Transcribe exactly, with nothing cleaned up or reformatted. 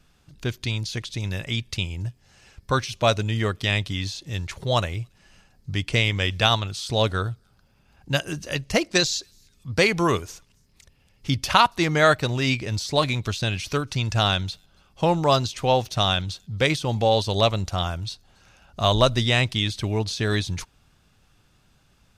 fifteen, sixteen, and eighteen. Purchased by the New York Yankees in twenty. Became a dominant slugger. Now, take this, Babe Ruth. He topped the American League in slugging percentage thirteen times, home runs twelve times, base on balls eleven times, uh, led the Yankees to World Series in